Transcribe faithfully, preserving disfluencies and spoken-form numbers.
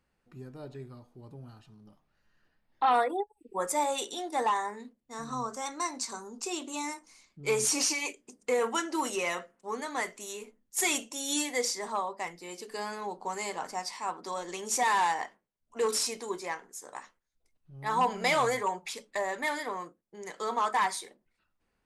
别的这个活动呀、什么的？呃，因为我在英格兰，然后我嗯在曼城这边，呃，嗯，其实呃温度也不那么低，最低的时候我感觉就跟我国内老家差不多，零下六七度这样子吧。然后没有那哦，种飘，呃，没有那种嗯鹅毛大雪。